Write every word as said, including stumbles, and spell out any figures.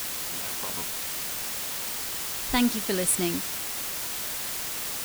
No problem. Thank you for listening.